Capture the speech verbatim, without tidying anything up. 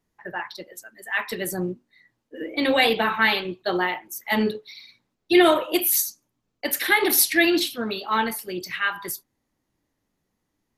of activism, is activism in a way behind the lens. And, you know, it's, it's kind of strange for me, honestly, to have this